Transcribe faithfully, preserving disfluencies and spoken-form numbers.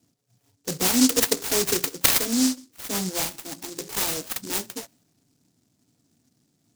The band is the project of singer, songwriter and guitarist Michael